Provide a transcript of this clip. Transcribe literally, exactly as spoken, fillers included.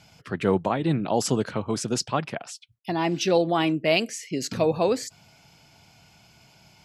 For Joe Biden, also the co-host of this podcast. And I'm Jill Wine-Banks, his co-host.